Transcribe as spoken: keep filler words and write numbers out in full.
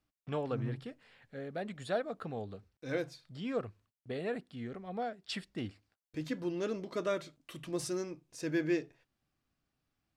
Ne olabilir Hı-hı. ki? E, bence güzel bir akım oldu. Evet. Giyiyorum. Beğenerek giyiyorum ama çift değil. Peki bunların bu kadar tutmasının sebebi